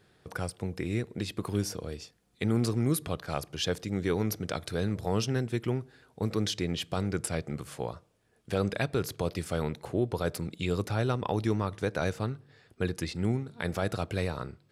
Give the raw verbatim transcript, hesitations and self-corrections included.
podcast punkt de und ich begrüße euch. In unserem News-Podcast beschäftigen wir uns mit aktuellen Branchenentwicklungen und uns stehen spannende Zeiten bevor. Während Apple, Spotify und Co. bereits um ihre Teile am Audiomarkt wetteifern, meldet sich nun ein weiterer Player an.